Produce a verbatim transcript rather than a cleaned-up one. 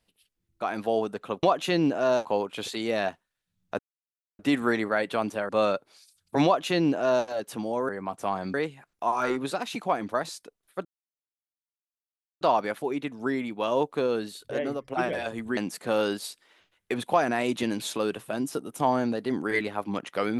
got involved with the club. Watching uh, culture, so yeah, I did really rate John Terry, but from watching uh, Tomori in my time, I was actually quite impressed. For Derby, I thought he did really well because yeah, another player who wins because it was quite an aging and slow defence at the time. They didn't really have much going